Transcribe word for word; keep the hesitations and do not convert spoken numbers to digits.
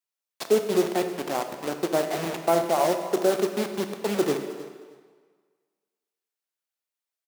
Töten durch Hexenjagd, das ist ein Englisch Falscher auf, bedeutet dies nicht unbedingt